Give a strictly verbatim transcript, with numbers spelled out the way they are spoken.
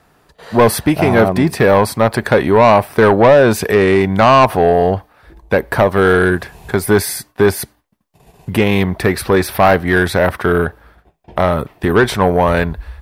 Well, speaking um, of details, not to cut you off, there was a novel that covered, because this this game takes place five years after uh, the original one.